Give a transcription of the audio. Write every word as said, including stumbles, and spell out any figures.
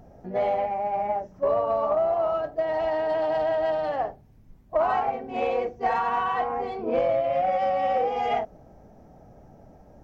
Не сходи, ой, місяць ні.